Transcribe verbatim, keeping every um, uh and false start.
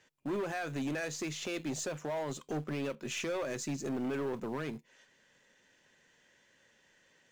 We will have the United States Champion Seth Rollins opening up the show as he's in the middle of the ring.